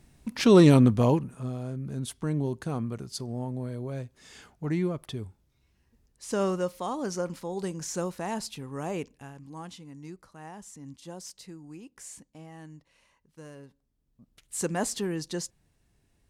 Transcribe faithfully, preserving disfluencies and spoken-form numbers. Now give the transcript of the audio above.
Chilly on the boat, uh, and spring will come, but it's a long way away. What are you up to? So the fall is unfolding so fast, you're right. I'm launching a new class in just two weeks, and the semester is just